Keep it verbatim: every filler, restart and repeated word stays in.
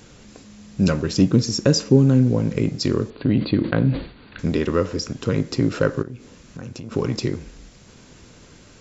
Number sequence is S four nine one eight zero three two N, and date of birth is twenty-second of February nineteen forty-two.